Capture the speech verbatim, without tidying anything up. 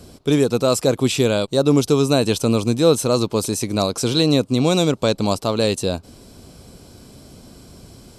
Привет, это Оскар Кучера. Я думаю, что вы знаете, что нужно делать сразу после сигнала. К сожалению, это не мой номер, поэтому оставляйте.